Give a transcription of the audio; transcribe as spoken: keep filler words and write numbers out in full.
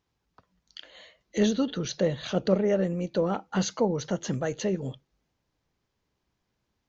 Ez dut uste, jatorriaren mitoa asko gustatzen baitzaigu.